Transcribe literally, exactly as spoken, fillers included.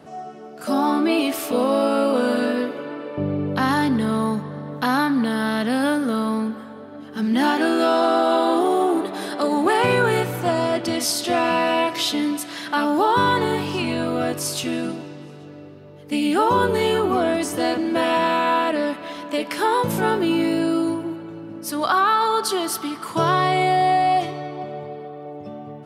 Call me forward. I know I'm not alone. I'm not alone. Away with the distractions. I wanna hear what's true. The only words that matter, they come from you. So I'll just be quiet.